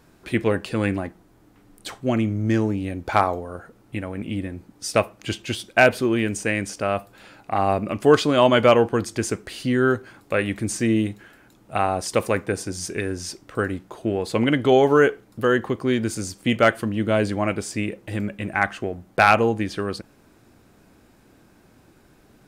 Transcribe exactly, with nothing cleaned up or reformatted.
people are killing like twenty million power, you know, in Eden. Stuff, just, just absolutely insane stuff. Um, unfortunately, all my battle reports disappear, but you can see uh, stuff like this is, is pretty cool. So I'm going to go over it very quickly. This is feedback from you guys. You wanted to see him in actual battle. These heroes